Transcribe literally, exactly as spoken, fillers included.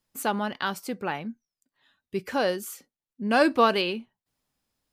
someone else to blame because nobody